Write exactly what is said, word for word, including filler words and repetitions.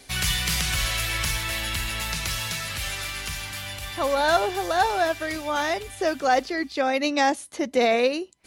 Hello, hello, everyone. So glad you're joining us today.